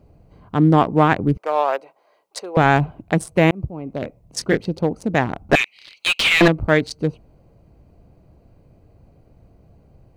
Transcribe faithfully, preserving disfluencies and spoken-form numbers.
I'm not right with God, to a, a standpoint that Scripture talks about, that you can approach the